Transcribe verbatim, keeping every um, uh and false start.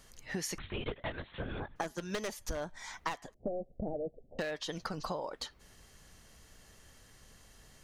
who succeeded Emerson as the minister at First Parish Church in Concord.